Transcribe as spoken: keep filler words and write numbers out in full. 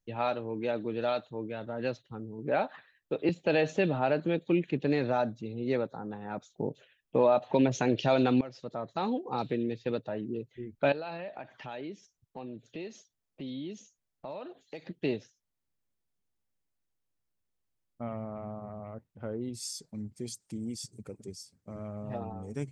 बिहार हो गया, गुजरात हो गया, राजस्थान हो गया। तो इस तरह से भारत में कुल कितने राज्य हैं ये बताना है आपको। तो आपको मैं संख्या और नंबर्स बताता हूँ, आप इनमें से बताइए। ठीक। पहला है अट्ठाईस, उनतीस, तीस और इकतीस। अट्ठाईस, उनतीस, तीस, इकतीस। हाँ मेरे